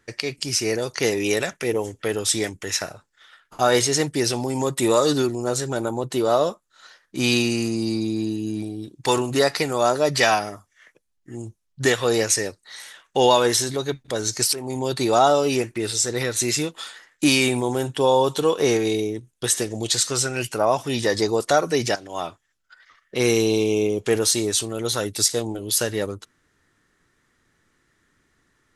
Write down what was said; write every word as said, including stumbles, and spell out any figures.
que quisiera o que debiera, pero, pero sí he empezado. A veces empiezo muy motivado y duro una semana motivado y por un día que no haga ya mm, dejo de hacer. O a veces lo que pasa es que estoy muy motivado y empiezo a hacer ejercicio y de un momento a otro eh, pues tengo muchas cosas en el trabajo y ya llego tarde y ya no hago. Eh, pero sí, es uno de los hábitos que a mí me gustaría retomar.